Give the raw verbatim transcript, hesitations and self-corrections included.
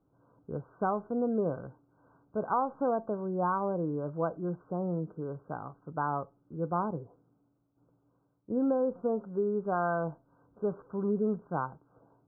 yourself in the mirror, but also at the reality of what you're saying to yourself about your body. You may think these are just fleeting thoughts,